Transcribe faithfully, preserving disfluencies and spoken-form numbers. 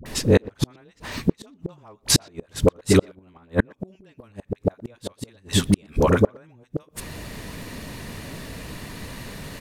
eh, personales que son dos outsiders, por decirlo de alguna manera, no cumplen con las expectativas sociales de su tiempo. Recordemos esto.